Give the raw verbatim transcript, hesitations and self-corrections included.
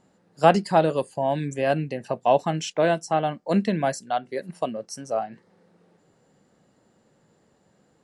Radikale Reformen werden den Verbrauchern, Steuerzahlern und den meisten Landwirten von Nutzen sein.